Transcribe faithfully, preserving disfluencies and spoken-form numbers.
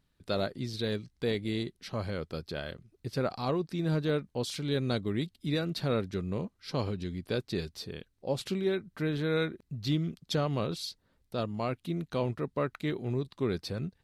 তারা ইসরায়েল ত্যাগে সহায়তা চায়। এছাড়া আরও তিন হাজার অস্ট্রেলিয়ান নাগরিক ইরান ছাড়ার জন্য সহযোগিতা চেয়েছে। অস্ট্রেলিয়ার ট্রেজারার জিম চামার্স তার মার্কিন কাউন্টারপার্টকে অনুরোধ করেছেন